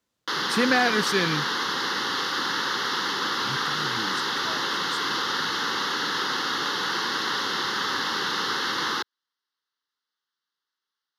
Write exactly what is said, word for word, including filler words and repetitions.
Tim Anderson.